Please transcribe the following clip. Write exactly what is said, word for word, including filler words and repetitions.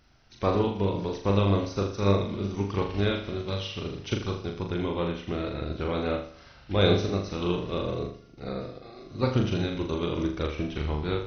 spadł, bo, bo spadało nam serca dwukrotnie, ponieważ trzykrotnie podejmowaliśmy działania mające na celu zakończenie budowy Orlika w Święciechowie.